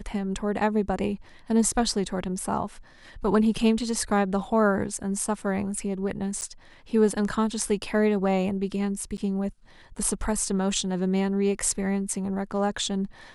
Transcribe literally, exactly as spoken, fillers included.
him toward everybody, and especially toward himself. But when he came to describe the horrors and sufferings he had witnessed, he was unconsciously carried away and began speaking with the suppressed emotion of a man re-experiencing in recollection